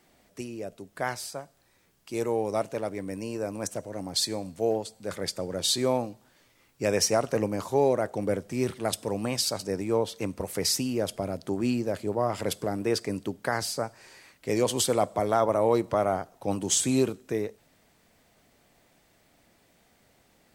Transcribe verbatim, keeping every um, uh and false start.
a ti, a tu casa. Quiero darte la bienvenida a nuestra programación Voz de Restauración y a desearte lo mejor, a convertir las promesas de Dios en profecías para tu vida. Jehová resplandezca en tu casa, que Dios use la palabra hoy para conducirte